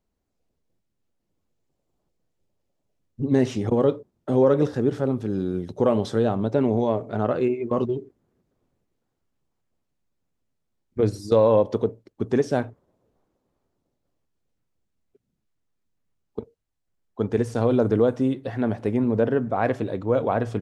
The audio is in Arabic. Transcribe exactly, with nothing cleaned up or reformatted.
ماشي. هو راجل هو راجل خبير فعلا في الكره المصريه عامه، وهو انا رايي برضو. بالظبط، كنت كنت لسه كنت لسه هقول لك دلوقتي، احنا محتاجين مدرب عارف الاجواء وعارف